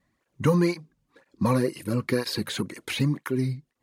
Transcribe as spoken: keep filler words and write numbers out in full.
Domy, malé i velké, se k sobě přimkly